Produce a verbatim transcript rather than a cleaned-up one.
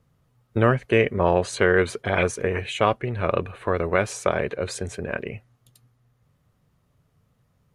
Northgate Mall serves as a shopping hub for the west side of Cincinnati.